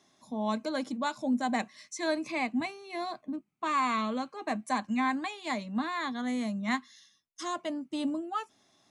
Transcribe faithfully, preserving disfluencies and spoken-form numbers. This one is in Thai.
คอร์ส ก็เลยคิดว่าคงจะแบบเชิญแขกไม่เยอะหรือเปล่า แล้วก็แบบจัดงานไม่ใหญ่มาก อะไรอย่างเงี้ย ถ้าเป็นธีมมึงว่า